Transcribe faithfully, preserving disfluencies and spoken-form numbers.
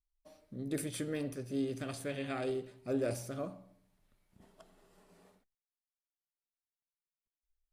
Difficilmente ti trasferirai all'estero?